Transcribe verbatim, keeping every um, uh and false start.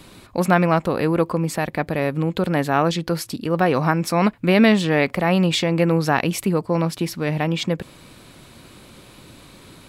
Oznámila to eurokomisárka pre vnútorné záležitosti Ylva Johansson. Vieme, že krajiny Schengenu za istých okolností svoje hraničné